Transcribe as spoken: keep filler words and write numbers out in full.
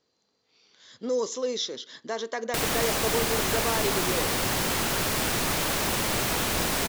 Ну, слышишь, даже тогда, когда я с тобой не разговариваю.